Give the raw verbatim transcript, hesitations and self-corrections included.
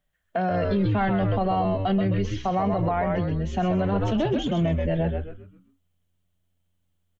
Ee, Ee, Inferno Inferno falan, falan, Anubis Anubis falan da falan da vardı vardı yine. yine. Sen Sen onları onları hatırlıyor hatırlıyor musun o musun o mapleri? mapleri?